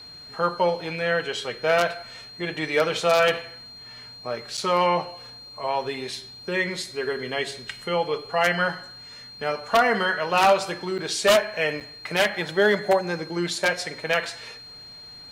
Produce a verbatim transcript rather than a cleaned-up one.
purple in there, just like that. You're going to do the other side, like so. All these things, they're going to be nice and filled with primer. Now the primer allows the glue to set and connect. It's very important that the glue sets and connects